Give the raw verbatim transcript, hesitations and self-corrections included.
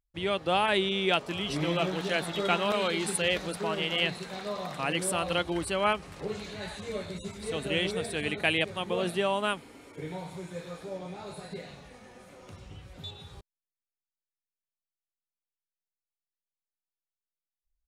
Бьет, да, и отличный удар получается у Никанорова, и сейв в исполнении Александра Гусева. Все зрелищно, все великолепно было сделано.